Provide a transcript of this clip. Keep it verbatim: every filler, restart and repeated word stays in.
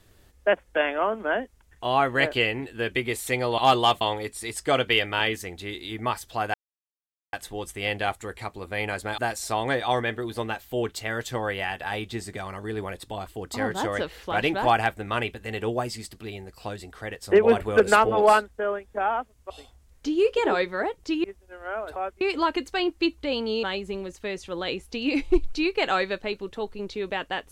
That's bang on, mate. I reckon yeah. the biggest sing-along, I love song, it's it's got to be amazing. You, you must play that towards the end after a couple of vinos, mate. That song, I remember it was on that Ford Territory ad ages ago, and I really wanted to buy a Ford Territory. Oh, that's a flashback. I didn't quite have the money, but then it always used to be in the closing credits on it Wide World of Sports. It was the number one selling car. Do you get over it? Do you, do you like it's been fifteen years Amazing was first released. Do you do you get over people talking to you about that